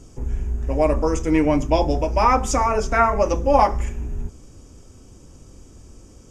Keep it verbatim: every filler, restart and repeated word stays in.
Don't want to burst anyone's bubble, but Bob sat us down with a book